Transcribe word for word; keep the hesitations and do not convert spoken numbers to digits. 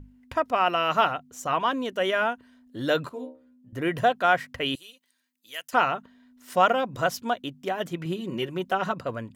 ठपालाः सामान्यतया लघु, दृढकाष्ठैः, यथा फर, भस्म इत्यादिभिः निर्मिताः भवन्ति।